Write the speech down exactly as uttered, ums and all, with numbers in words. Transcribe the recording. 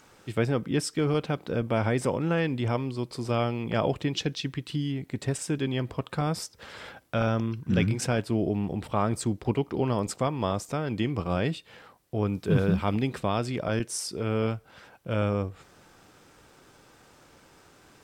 ich weiß nicht, ob ihr es gehört habt, äh, bei Heise Online, die haben sozusagen ja auch den ChatGPT getestet in ihrem Podcast. Ähm, mhm. Da ging es halt so um, um Fragen zu Product-Owner und Scrum Master in dem Bereich und äh, mhm. haben den quasi als äh, äh,